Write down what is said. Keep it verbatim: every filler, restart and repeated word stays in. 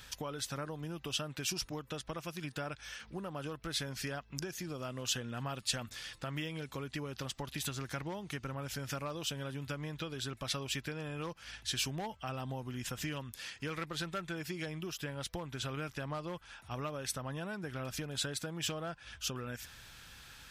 los cuales cerraron minutos antes sus puertas para facilitar una mayor presencia de ciudadanos en la marcha. También el colectivo de transportistas del carbón, que permanecen cerrados en el ayuntamiento desde el pasado siete de enero, se sumó a la movilización. Y el representante de CIGA Industria en Aspontes, Alberto Amado, hablaba esta mañana en declaraciones a esta emisora sobre la necesidad